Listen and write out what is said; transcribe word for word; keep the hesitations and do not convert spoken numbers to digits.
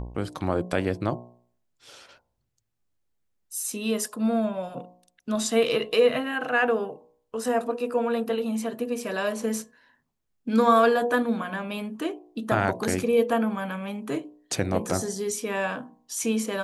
pues como detalles, ¿no? Sí, es como, no sé, e- e- era raro, o sea, porque como la inteligencia artificial a veces no habla tan humanamente y Ah, tampoco ok, escribe tan humanamente, se nota. entonces yo decía, sí, se